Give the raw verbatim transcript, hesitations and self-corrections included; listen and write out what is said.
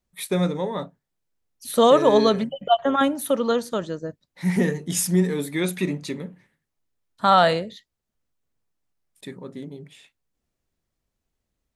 Kuş demedim ama Sor, olabilir. e, Zaten aynı soruları soracağız hep. ismin Özgü Özpirinççi mi? Hayır. Tüh, o değil miymiş?